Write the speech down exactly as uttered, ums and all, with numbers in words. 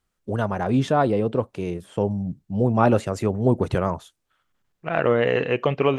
una maravilla y hay otros que son muy malos y han sido muy cuestionados. Claro, el, el control